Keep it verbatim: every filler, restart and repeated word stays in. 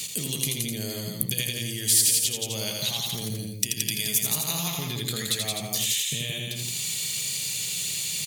looking um, the end of the year schedule that Hockman did it against. Now, Hockman did a great job, and